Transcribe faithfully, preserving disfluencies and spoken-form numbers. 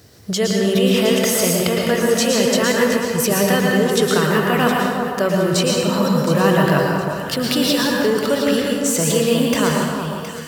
जब मेरे health centre पर मुझे अचानक ज़्यादा बिल चुकाना पड़ा तब मुझे बहुत बुरा लगा, क्योंकि यह बिल्कुल भी सही नहीं था।